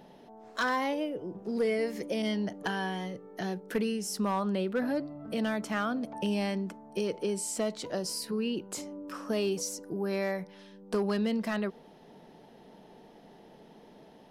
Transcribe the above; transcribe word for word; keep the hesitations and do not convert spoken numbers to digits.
I live in a, a pretty small neighborhood in our town, and it is such a sweet place where the women kind of